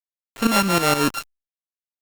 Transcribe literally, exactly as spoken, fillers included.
Commemorate.